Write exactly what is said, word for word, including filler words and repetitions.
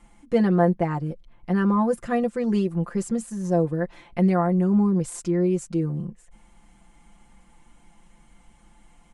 Been a month at it, and I'm always kind of relieved when Christmas is over and there are no more mysterious doings.